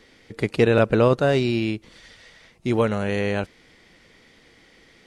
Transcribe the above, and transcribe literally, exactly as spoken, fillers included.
que quiere la pelota y, y bueno, eh,